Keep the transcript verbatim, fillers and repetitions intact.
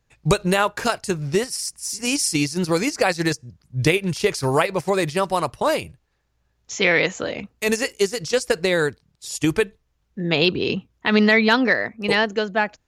But now cut to this these seasons where these guys are just dating chicks right before they jump on a plane. Seriously. And is it is it just that they're stupid? Maybe. I mean, they're younger. You know, it goes back to